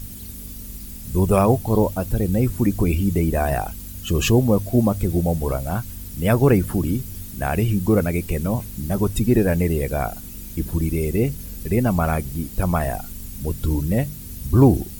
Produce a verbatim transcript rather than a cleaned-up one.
Thutha wa gũkorwo atarĩ na iburi kwa ihinda iraya, cũcũ ũmwe kuma Kĩgumo Mũrang'a nĩagũra iburi na arĩhingũra na gĩkeno na gũtigĩrĩra nĩ rĩega. Iburi rĩrĩ rĩna marangi ta maya: mũtune, blue,